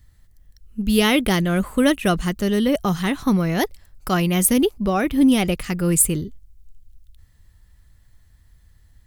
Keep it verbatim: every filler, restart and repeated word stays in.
বিয়াৰ গানৰ সুৰত ৰভাতললৈ অহাৰ সময়ত কইনাজনীক বৰ ধুনীয়া দেখা গৈছিল।